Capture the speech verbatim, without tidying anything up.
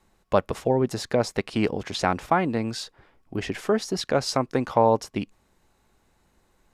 But before we discuss the key ultrasound findings, we should first discuss something called the